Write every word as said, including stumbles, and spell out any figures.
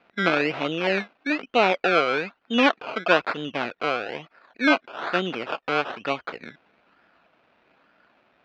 No, Henry, not by all, not forgotten by all, not splendid or forgotten.